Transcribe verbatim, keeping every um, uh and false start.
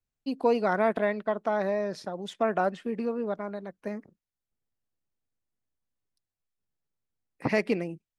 कि कोई गाना ट्रेंड करता है, सब उस पर डांस वीडियो भी बनाने लगते हैं। है कि नहीं?